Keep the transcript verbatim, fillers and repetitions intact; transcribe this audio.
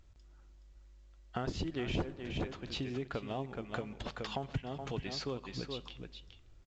Ainsi l'échelle peut être utilisée comme arme ou comme tremplin pour des sauts acrobatiques.